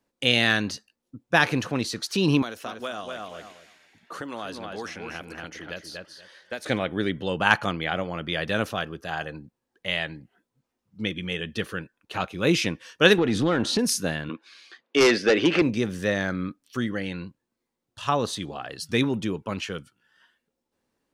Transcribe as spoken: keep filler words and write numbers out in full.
And back in twenty sixteen, he might have thought, well, well like, like criminalizing criminalize abortion in half the country, that's that's that's going to like really blow back on me. I don't want to be identified with that, and and maybe made a different calculation. But I think what he's learned since then is that he can give them free rein policy-wise. They will do a bunch of